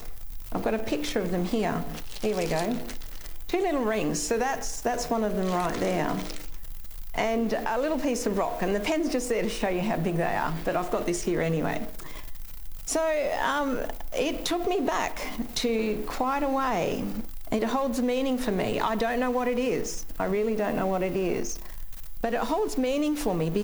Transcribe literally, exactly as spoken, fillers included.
I've got a picture of them here. Here we go. Two little rings. So that's, that's one of them right there. And a little piece of rock. And the pen's just there to show you how big they are. But I've got this here anyway. So um, it took me back to quite a way. It holds a meaning for me. I don't know what it is. I really don't know what it is. But it holds meaning for me